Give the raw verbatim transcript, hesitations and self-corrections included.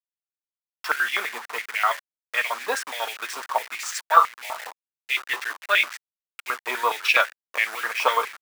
trigger unit gets taken out, and on this model, this is called the Smart model. It gets replaced with a little chip, and we're going to show it